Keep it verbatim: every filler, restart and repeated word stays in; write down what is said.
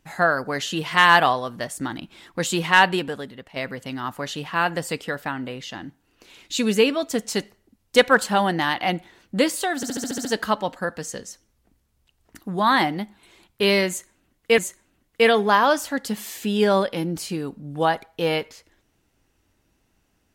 her, where she had all of this money, where she had the ability to pay everything off, where she had the secure foundation. She was able to, to dip her toe in that. And this serves as a couple purposes. One is, is it allows her to feel into what it